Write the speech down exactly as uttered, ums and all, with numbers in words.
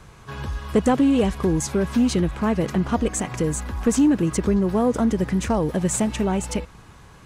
The W E F calls for a fusion of private and public sectors, presumably to bring the world under the control of a centralized tech